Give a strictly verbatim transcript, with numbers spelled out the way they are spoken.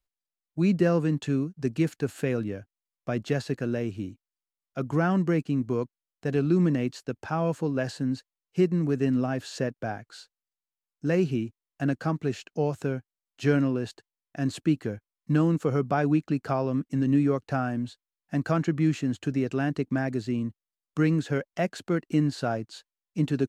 We delve into The Gift of Failure by Jessica Lahey, a groundbreaking book that illuminates the powerful lessons hidden within life's setbacks. Lahey, an accomplished author, journalist, and speaker, known for her bi-weekly column in the New York Times and contributions to The Atlantic magazine, brings her expert insights into the